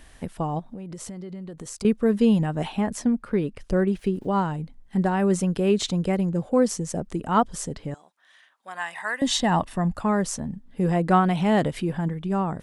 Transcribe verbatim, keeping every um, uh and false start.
Nightfall, we descended into the steep ravine of a handsome creek thirty feet wide, and I was engaged in getting the horses up the opposite hill, when I heard a shout from Carson, who had gone ahead a few hundred yards.